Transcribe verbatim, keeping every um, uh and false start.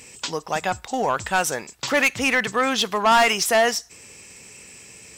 look like a poor cousin. Critic Peter DeBruge of Variety says,